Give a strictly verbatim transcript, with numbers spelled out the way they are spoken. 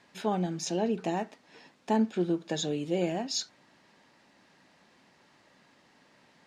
Difon amb celeritat tant productes o idees